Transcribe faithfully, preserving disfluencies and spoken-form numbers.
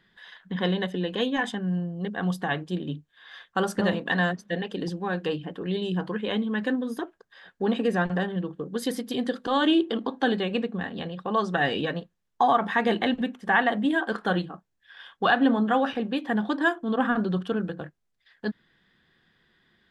نخلينا في اللي جاي عشان نبقى مستعدين ليه. خلاص كده، اه. يبقى انا استناكي الاسبوع الجاي، هتقولي لي هتروحي انهي مكان بالظبط ونحجز عند انهي دكتور. بصي يا ستي، انت اختاري القطه اللي تعجبك، ما يعني خلاص بقى، يعني اقرب حاجه لقلبك تتعلق بيها اختاريها. وقبل ما نروح البيت هناخدها ونروح عند دكتور البيطري.